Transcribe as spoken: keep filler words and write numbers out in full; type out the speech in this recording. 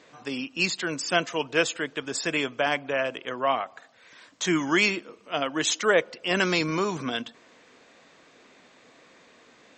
the Eastern Central District of the city of Baghdad, Iraq, to re, uh, restrict enemy movement